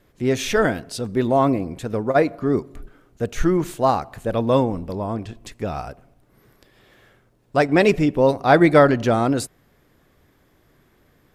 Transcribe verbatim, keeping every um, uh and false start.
the assurance of belonging to the right group, the true flock that alone belonged to God. Like many people, I regarded John as